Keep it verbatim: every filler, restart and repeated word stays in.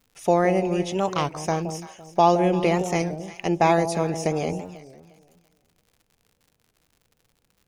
foreign and regional accents, ballroom dancing, and baritone singing.